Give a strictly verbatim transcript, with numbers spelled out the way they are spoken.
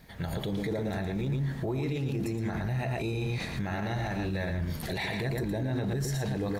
ناخدهم كده من على اليمين. ويرنج دي معناها ايه؟ معناها الحاجات اللي انا لابسها دلوقتي